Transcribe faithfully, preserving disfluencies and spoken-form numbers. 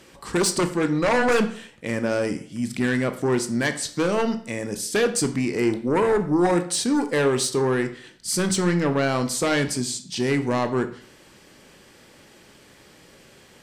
Christopher Nolan, and uh, he's gearing up for his next film, and it's said to be a World War Two era story centering around scientist J. Robert